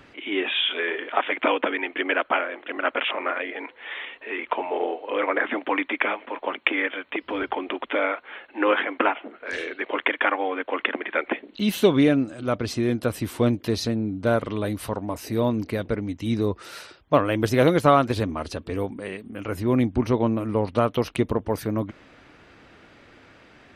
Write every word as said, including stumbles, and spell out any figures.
y es eh, afectado también en primera en primera persona y en eh, como organización política por cualquier tipo de conducta no ejemplar eh, de cualquier cargo o de cualquier militante. ¿Hizo bien la presidenta Cifuentes en dar la información que ha permitido? Bueno, la investigación que estaba antes en marcha, pero eh, recibió un impulso con los datos que proporcionó